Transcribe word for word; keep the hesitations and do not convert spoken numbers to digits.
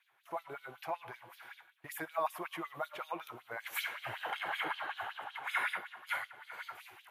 When I told him, he said, oh, I thought you were much older than that.